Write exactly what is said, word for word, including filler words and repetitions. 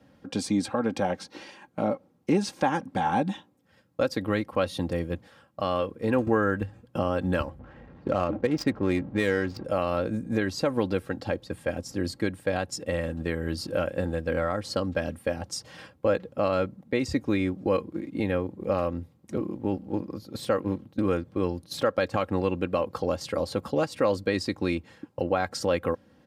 disease, heart attacks. Uh, is fat bad? That's a great question, David. Uh, in a word, uh, no. Uh, basically, there's uh, there's several different types of fats. There's good fats, and there's uh, and then there are some bad fats. But uh, basically, what you know. Um, We'll, we'll start. We'll, we'll start by talking a little bit about cholesterol. So cholesterol is basically a wax-like